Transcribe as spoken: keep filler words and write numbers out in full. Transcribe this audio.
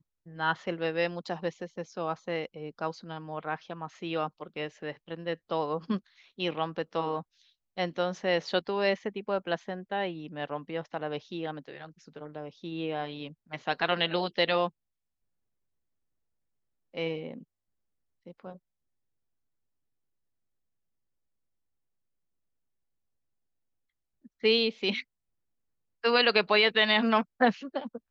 nace el bebé, muchas veces eso hace, eh, causa una hemorragia masiva porque se desprende todo y rompe todo. Entonces yo tuve ese tipo de placenta y me rompió hasta la vejiga, me tuvieron que suturar la vejiga y me sacaron el útero. Eh, sí, fue- sí, sí, tuve lo que podía tener, ¿no?